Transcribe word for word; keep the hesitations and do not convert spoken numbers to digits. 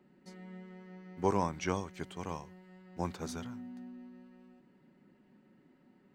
برو آنجا که تو را منتظرند.